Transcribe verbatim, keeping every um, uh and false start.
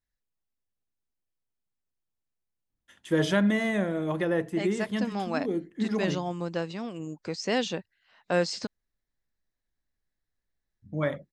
Tu vas jamais euh, regarder la télé, rien du Exactement, tout, ouais. euh, Tu une te mets genre journée. en mode avion ou que sais-je. Euh, si t'en- Ouais.